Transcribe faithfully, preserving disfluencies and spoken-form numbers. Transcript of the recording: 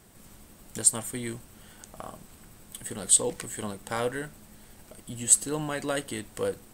that's not for you. Um, if you don't like soap, if you don't like powder, you still might like it, but